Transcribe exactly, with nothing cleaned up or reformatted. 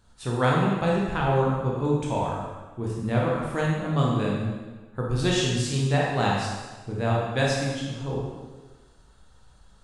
Surrounded by the power of O-Tar, with never a friend among them, her position seemed at last without vestige of hope.